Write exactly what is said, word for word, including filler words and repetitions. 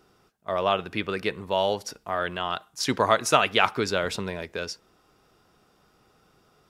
or a lot of the people that get involved are not super hard. It's not like Yakuza or something like this.